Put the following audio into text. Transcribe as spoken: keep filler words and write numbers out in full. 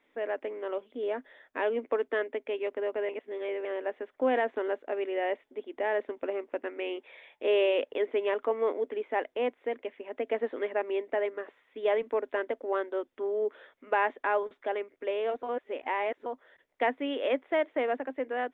de la tecnología. Algo importante que yo creo que deben enseñar en las escuelas son las habilidades digitales, son por ejemplo también eh, enseñar cómo utilizar Excel, que fíjate que esa es una herramienta demasiado importante cuando tú vas a buscar empleos, o sea, eso casi Excel se basa casi en toda